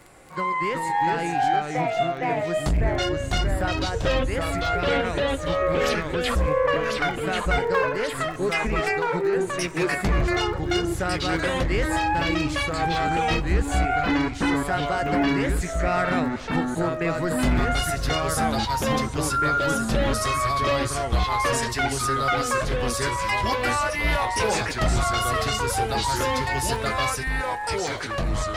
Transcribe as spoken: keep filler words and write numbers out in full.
Não desce daí, você, você, sabadão desse cara, você, sabadão desse, ô Cris, não desce, você, sabadão desse daí, sabadão desse, sabadão desse cara, vou comer você, esse cara, vou comer você, esse de você, na base de você, putaria, porra, esse de você, na base de você, na base de você,